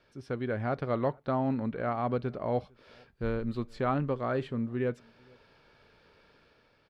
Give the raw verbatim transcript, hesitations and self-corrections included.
Es ist ja wieder härterer Lockdown und er arbeitet auch äh, im sozialen Bereich und will jetzt